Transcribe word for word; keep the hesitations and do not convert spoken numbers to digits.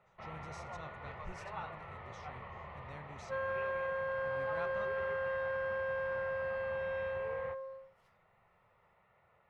joins us to talk about his time in the industry and their new single. When we wrap up,